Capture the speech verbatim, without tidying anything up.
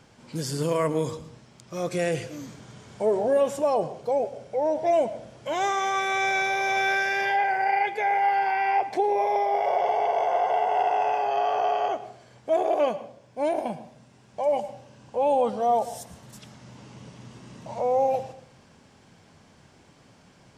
This is horrible. Okay. Oh, real slow. Go. Oh, go. Oh, oh, oh, oh, it's out. Oh.